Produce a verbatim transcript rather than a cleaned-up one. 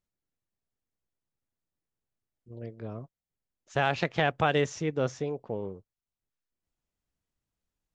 Legal. Você acha que é parecido assim com